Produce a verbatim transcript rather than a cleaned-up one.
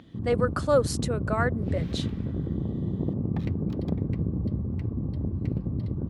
They were close to a garden bench.